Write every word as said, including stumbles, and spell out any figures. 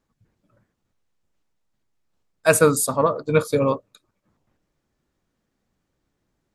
اسد الصحراء، اديني اختيارات.